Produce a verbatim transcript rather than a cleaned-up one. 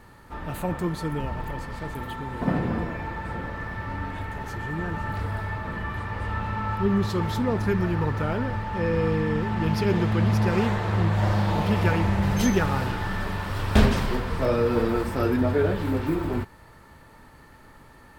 Un fantôme sonore. Attends, c'est ça, c'est vachement bien. Attends, c'est génial. Donc nous sommes sous l'entrée monumentale et il y a une sirène de police qui arrive, un pied qui arrive du garage. Donc ça, ça a démarré là, j'imagine. Donc...